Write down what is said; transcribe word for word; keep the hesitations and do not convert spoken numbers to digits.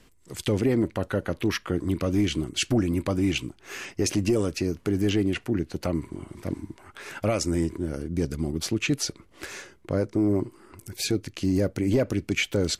в то время, пока катушка неподвижна, шпуля неподвижна. Если делать при движении шпули, то там, там разные беды могут случиться. Поэтому все-таки я, я предпочитаю